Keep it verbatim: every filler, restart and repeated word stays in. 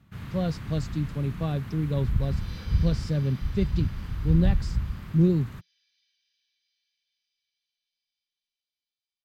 plus, plus two twenty-five, three goes plus, plus seven fifty. We'll next move